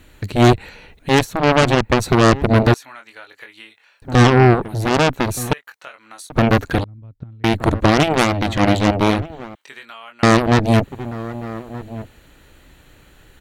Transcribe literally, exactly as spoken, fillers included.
ਕਿ ਇਸ ਤੋਂ ਇਲਾਵਾ ਜੇ ਆਪਾਂ ਸਰਦਾਰ ਪਰਮਿੰਦਰ ਸਿੰਘ ਹੋਣਾ ਦੀ ਗੱਲ ਕਰੀਏ ਤਾਂ ਉਹ ਜ਼ਿਆਦਾਤਰ ਸਿੱਖ ਧਰਮ ਨਾਲ ਸੰਬੰਧਿਤ ਗੱਲਾਂ ਬਾਤਾਂ ਲਈ ਗੁਰਬਾਣੀ ਗਾਉਣ ਦੀ ਚੁਣੀ ਜਾਂਦੀ ਹੈ। ਤੇ ਨਾਲ ਨਾਲ ਉਹਨਾਂ ਦੀਆਂ